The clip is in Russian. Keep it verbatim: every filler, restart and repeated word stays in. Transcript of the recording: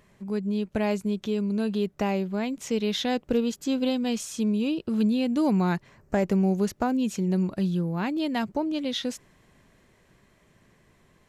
новогодние праздники многие тайваньцы решают провести время с семьей вне дома, поэтому в исполнительном юане напомнили шесть